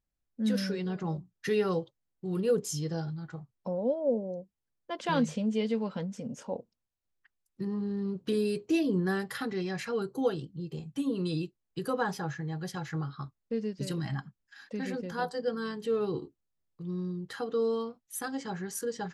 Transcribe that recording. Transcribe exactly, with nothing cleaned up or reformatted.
就属于那嗯，种只有五六集的那种。哦，那这样对，情节就会很紧凑。嗯，比电影呢看着要稍微过瘾一点。电影你一一个半小时、两个小时嘛，哈，对对对也就没了。对但是对对对。它这个呢，就嗯，差不多三个小时、四个小时。